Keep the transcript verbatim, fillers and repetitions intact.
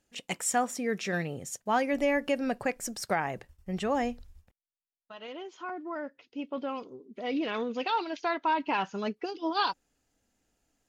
Excelsior Journeys. While you're there, give them a quick subscribe. Enjoy. But it is hard work. People don't, you know, everyone's like, oh, I'm going to start a podcast. I'm like, good luck.